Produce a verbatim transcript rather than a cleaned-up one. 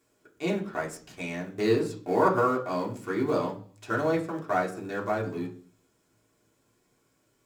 in Christ can, his or her own free will, turn away from Christ and thereby lose